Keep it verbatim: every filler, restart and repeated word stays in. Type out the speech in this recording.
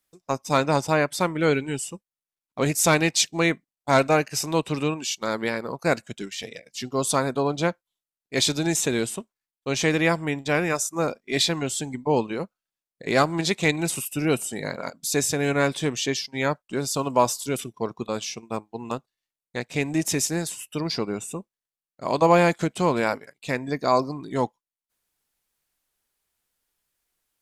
Hatanede hata yapsan bile öğreniyorsun. Ama hiç sahneye çıkmayıp perde arkasında oturduğunu düşün abi, yani o kadar kötü bir şey yani. Çünkü o sahnede olunca yaşadığını hissediyorsun. Sonra şeyleri yapmayınca yani aslında yaşamıyorsun gibi oluyor. E, yapmayınca kendini susturuyorsun yani. Abi. Bir ses sana yöneltiyor, bir şey şunu yap diyor. Sen onu bastırıyorsun korkudan, şundan, bundan. Yani kendi iç sesini susturmuş oluyorsun. Ya, o da bayağı kötü oluyor abi. Yani. Kendilik algın yok.